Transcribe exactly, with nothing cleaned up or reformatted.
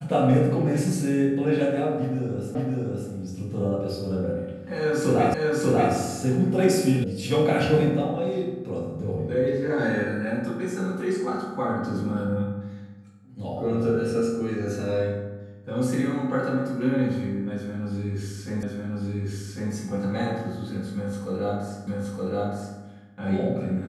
apartamento começa a ser planejar até a vida, a vida assim, estruturada da pessoa, né, velho? É, eu sou bem, eu sou bem. Você com três filhos, se tiver um cachorro então, aí pronto, deu ruim. Daí já era, né? Tô pensando em três, quatro quartos, mano. Nossa. Com todas essas coisas, sabe? Então seria um apartamento grande, mais ou menos de cem, mais ou menos de cento e cinquenta metros, duzentos metros quadrados, metros quadrados. Aí, bom, né?